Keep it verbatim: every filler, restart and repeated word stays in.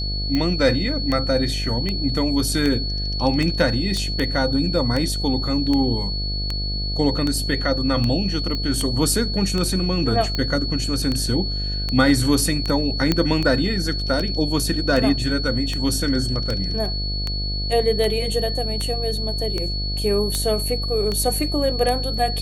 mandaria matar este homem, então você aumentaria este pecado ainda mais, colocando colocando esse pecado na mão de outra pessoa. Você continua sendo mandante, não. O pecado continua sendo seu, mas você então ainda mandaria executarem, ou você lidaria não. diretamente e você mesmo mataria? Não, eu lidaria diretamente e eu mesmo mataria. Que eu só fico, eu só fico lembrando da